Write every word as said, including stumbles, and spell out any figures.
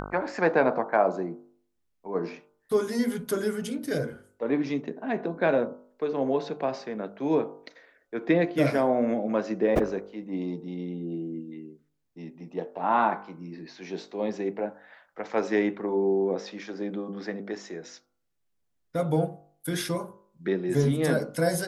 Que hora você vai estar na tua casa aí, hoje? Tô livre, tô livre o dia inteiro. Tô livre o dia inteiro. Ah, então, cara, depois do almoço eu passo aí na tua. Eu tenho aqui tá. já um, umas ideias aqui de, de, de, de, de ataque, de sugestões aí para fazer aí pro, as fichas aí do, dos N P Cs. Tá bom, fechou. Belezinha? Tra, traz